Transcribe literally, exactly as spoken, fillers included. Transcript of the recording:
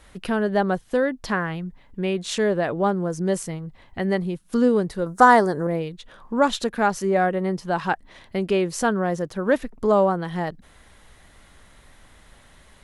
He counted them a third time, made sure that one was missing, and then he flew into a violent rage, rushed across the yard and into the hut, and gave Sunrise a terrific blow on the head.